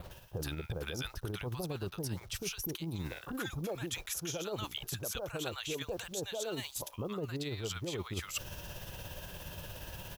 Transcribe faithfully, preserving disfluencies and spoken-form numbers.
Cenny prezent, który pozwala docenić wszystkie inne. Klub Magic z Krzyżanowic zaprasza na świąteczne szaleństwo. Mam nadzieję, że wziąłeś już